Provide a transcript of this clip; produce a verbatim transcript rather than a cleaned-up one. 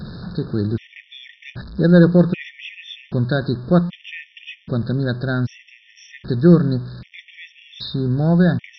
anche quelli. E all'aeroporto contati quattrocentocinquantamila transiti in sette giorni. Si muove anche